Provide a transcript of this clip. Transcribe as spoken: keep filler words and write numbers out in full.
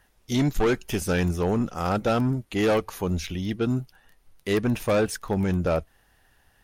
Ihm folgte sein Sohn Adam Georg von Schlieben, ebenfalls Kommendat.